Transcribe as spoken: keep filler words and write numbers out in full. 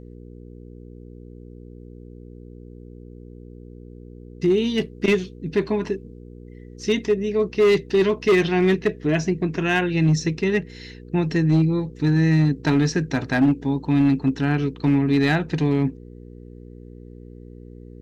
Sí, espero, espero- ¿cómo te- sí, te digo que espero que realmente puedas encontrar a alguien y sé que, como te digo, puede tal vez se tardar un poco en encontrar como lo ideal, pero